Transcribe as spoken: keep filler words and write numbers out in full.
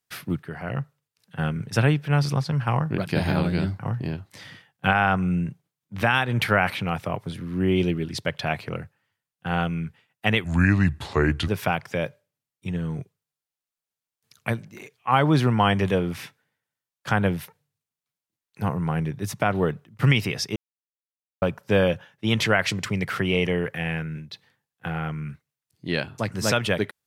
Rutger Hauer. Um, is that how you pronounce his last name? Hauer? Rutger Hauer. Yeah. Hauer. Yeah. Um, that interaction I thought was really, really spectacular. Um, and it really played to the fact that, you know, I I was reminded of kind of, not reminded, it's a bad word, Prometheus. It, like the the interaction between the creator and um, yeah, like the like subject. The